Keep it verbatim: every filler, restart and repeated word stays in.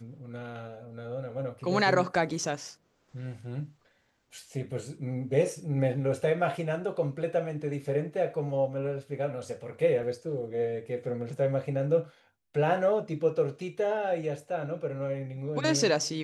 una, una dona. Bueno, como una rosca, quizás. Uh-huh. Sí, pues, ¿ves? Me lo estaba imaginando completamente diferente a como me lo has explicado. No sé por qué, ya ves tú, que, que, pero me lo estaba imaginando plano, tipo tortita y ya está, ¿no? Pero no hay ningún... Puede ser así.